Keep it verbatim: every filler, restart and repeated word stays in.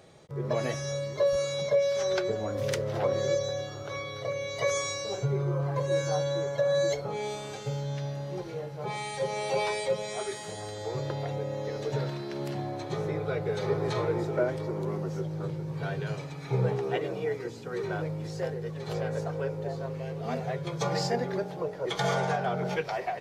Good morning. Good morning. How are you? It seems like a, these facts in the room are just perfect. I know. But I didn't hear your story about it. You said it. Did you send a clip to somebody? I, I, I sent a clip to my cousin. No, no, no. I had